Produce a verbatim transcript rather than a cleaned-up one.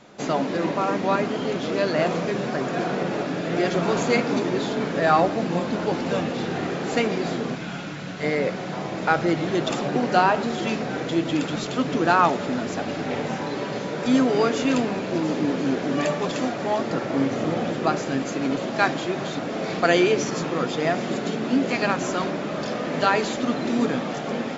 Pelo Paraguai de energia elétrica de Itaipu. Veja você que isso é algo muito importante. Sem isso, é, haveria dificuldades de, de, de, de estruturar o financiamento. E hoje o, o, o, o Mercosul conta com fundos bastante significativos para esses projetos de integração da estrutura